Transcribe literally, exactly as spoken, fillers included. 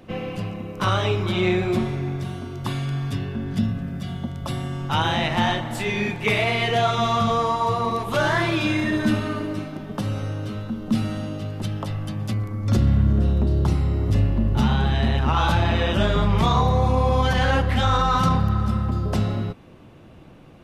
I knew I had to get over you. I hired a motor car.